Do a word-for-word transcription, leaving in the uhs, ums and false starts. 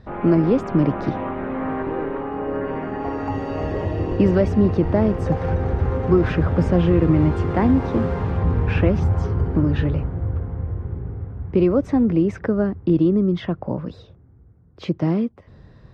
но есть моряки. Из восьми китайцев, бывших пассажирами на «Титанике», шесть выжили. Перевод с английского Ирины Меньшаковой. Читает